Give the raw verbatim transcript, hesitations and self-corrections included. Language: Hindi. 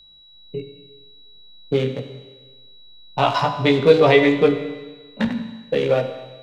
ठीक है। हाँ, हाँ, बिल्कुल भाई बिल्कुल। सही बात।